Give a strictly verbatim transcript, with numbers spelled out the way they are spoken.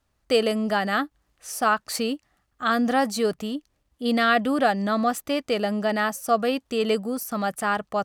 तेलङ्गाना, साक्षी, आन्ध्र ज्योति, इनाडू र नमस्ते तेलङ्गाना सबै तेलुगु समाचार पत्रहरू हुन्।